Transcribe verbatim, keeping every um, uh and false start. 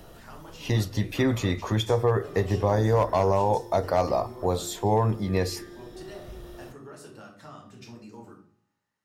His deputy, Christopher Adebayo Alao-Akala, was sworn in as